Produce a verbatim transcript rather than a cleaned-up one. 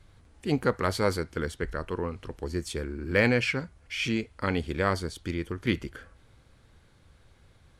fiindcă plasează telespectatorul într-o poziție leneșă și anihilează spiritul critic.